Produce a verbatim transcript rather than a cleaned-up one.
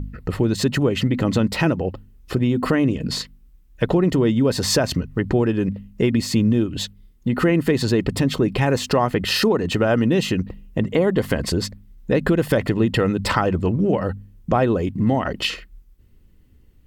before the situation becomes untenable for the Ukrainians. According to a U S assessment reported in A B C News, Ukraine faces a potentially catastrophic shortage of ammunition and air defenses that could effectively turn the tide of the war by late March.